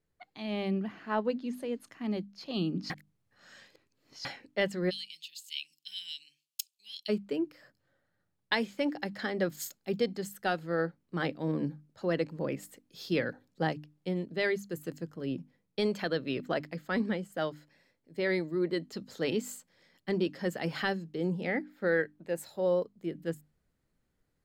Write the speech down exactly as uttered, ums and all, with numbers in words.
And how would you say it's kinda changed? It's really interesting. Um, well, I think I think I kind of I did discover my own poetic voice here, like, in very specifically in Tel Aviv. Like, I find myself very rooted to place, and because I have been here for this whole the this